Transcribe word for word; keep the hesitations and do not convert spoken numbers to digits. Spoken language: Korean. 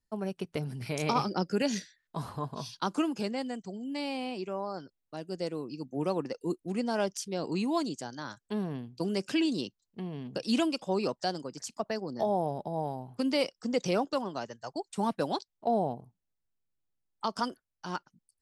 경험을 했기 때문에. 아, 아, 그래? 어, 아, 그럼 걔네는 동네에 이런 말 그대로 이거 뭐라 그래야 돼? 의- 우리나라 치면 의원이잖아. 음, 동네 클리닉. 음, 그러니까 이런 게 거의 없다는 거지, 치과 어, 빼고는. 어, 근데, 근데 대형 병원 가야 된다고? 종합병원? 어, 아, 강, 아,